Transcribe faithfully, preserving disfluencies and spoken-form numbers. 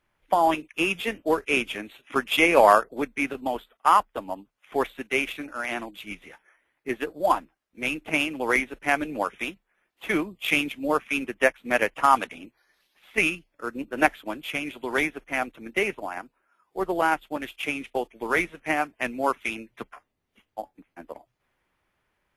following agent or agents for J R would be the most optimum for sedation or analgesia? Is it one, maintain lorazepam and morphine, two, change morphine to dexmedetomidine, C, or the next one, change lorazepam to midazolam, or the last one is change both lorazepam and morphine to fentanyl?